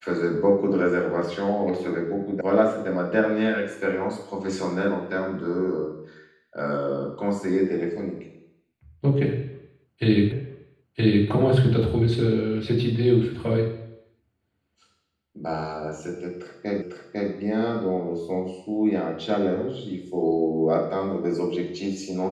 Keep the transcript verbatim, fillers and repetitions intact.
Je faisais beaucoup de réservations, on recevait beaucoup de voilà, c'était ma dernière expérience professionnelle en termes de, heu, conseiller téléphonique. OK et et comment est-ce que tu as trouvé ce cette idée ou ce travail? Bah, c'était très, très bien dans le sens où il y a un challenge, il faut atteindre des objectifs, sinon